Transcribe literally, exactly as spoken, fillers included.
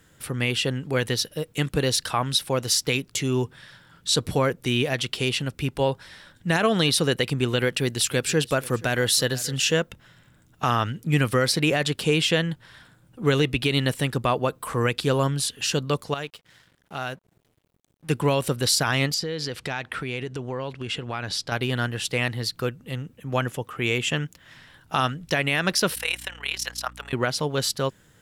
information where this impetus comes for the state to support the education of people, not only so that they can be literate to read the scriptures, but for better citizenship, um, university education, really beginning to think about what curriculums should look like, uh, the growth of the sciences. If God created the world, we should want to study and understand his good and wonderful creation. Um, dynamics of faith and reason, something we wrestle with still.